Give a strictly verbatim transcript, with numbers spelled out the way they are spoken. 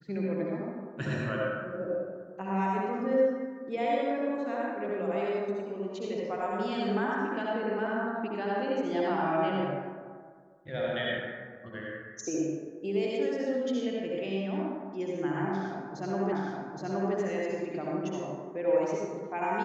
si no corrijo. Vale. Pero- Ajá, entonces, y hay otra cosa, por ejemplo, hay otros tipos de chiles. Para mí el más picante, el más, más picante se llama habanero. El habanero. Ok. Sí. Y de hecho ese es un chile pequeño y es naranja. O sea, no pensarías que pica mucho, pero es, para mí